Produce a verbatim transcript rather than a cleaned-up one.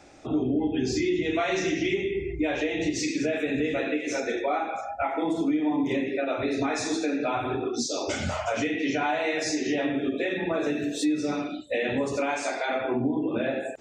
O mundo exige, vai exigir, e a gente, se quiser vender, vai ter que se adequar a construir um ambiente cada vez mais sustentável de produção. A gente já é E S G há muito tempo, mas a gente precisa é, mostrar essa cara para o mundo, né?